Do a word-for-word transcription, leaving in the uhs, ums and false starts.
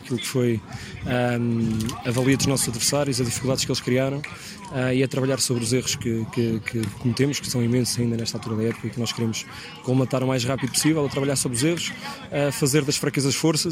aquilo que foi um, a valia dos nossos adversários, as dificuldades que eles criaram uh, e a trabalhar sobre os erros que, que, que cometemos, que são imensos ainda nesta altura da época e que nós queremos colmatar o mais rápido possível, a trabalhar sobre os erros, a fazer das fraquezas forças.